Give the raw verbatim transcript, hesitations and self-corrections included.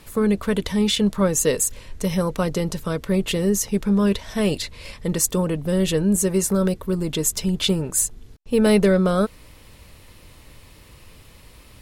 for an accreditation process to help identify preachers who promote hate and distorted versions of Islamic religious teachings. He made the remark,